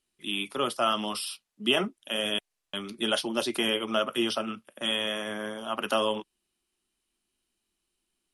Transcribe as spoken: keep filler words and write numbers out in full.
y creo que estábamos bien. Eh, y en la segunda sí que ellos han eh, apretado